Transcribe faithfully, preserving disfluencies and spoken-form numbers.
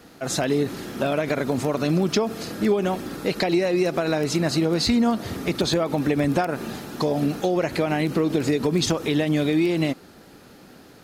Salir, la verdad que reconforta y mucho, y bueno, es calidad de vida para las vecinas y los vecinos. Esto se va a complementar con obras que van a ir producto del fideicomiso el año que viene.